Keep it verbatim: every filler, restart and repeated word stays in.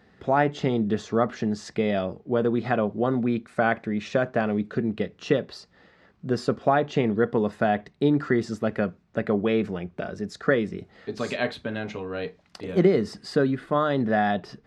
supply chain disruption scale, whether we had a one-week factory shutdown and we couldn't get chips, the supply chain ripple effect increases like a like a wavelength does. It's crazy. It's like exponential, right? Yeah. It is. So you find that